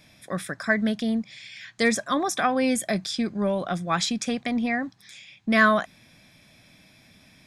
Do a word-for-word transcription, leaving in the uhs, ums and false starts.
or for card making. There's almost always a cute roll of washi tape in here. Now,